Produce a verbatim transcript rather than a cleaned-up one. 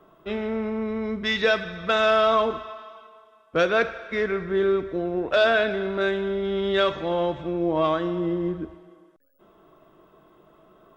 بجبار فذكر بالقرآن من يخاف وعيد